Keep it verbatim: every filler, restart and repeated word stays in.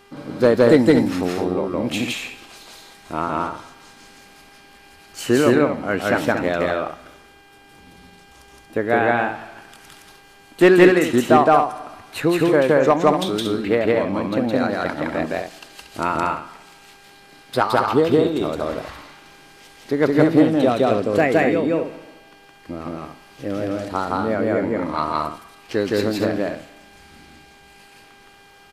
在定府龙去啊，骑龙而上天了。这个这里提到秋雀庄子篇，我们这样讲的啊，杂篇里头的这个篇叫做在右啊，因为它没有用啊，就存在。